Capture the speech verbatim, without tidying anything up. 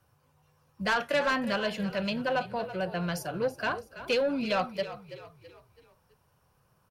D'altra banda, l'Ajuntament de la Pobla de Massaluca té un lloc de